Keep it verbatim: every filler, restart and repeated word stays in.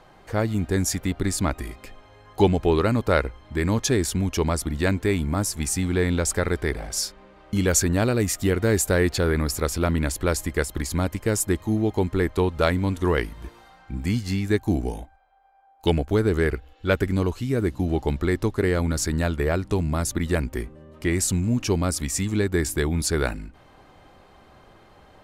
High Intensity Prismatic. Como podrá notar, de noche es mucho más brillante y más visible en las carreteras. Y la señal a la izquierda está hecha de nuestras láminas plásticas prismáticas de cubo completo Diamond Grade, D G de cubo. Como puede ver, la tecnología de cubo completo crea una señal de alto más brillante, que es mucho más visible desde un sedán.